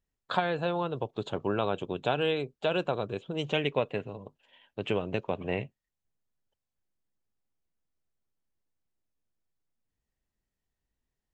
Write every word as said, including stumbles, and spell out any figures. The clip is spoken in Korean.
칼 사용하는 법도 잘 몰라가지고 자르 자르다가 내 손이 잘릴 것 같아서 좀 안 될 것 같네.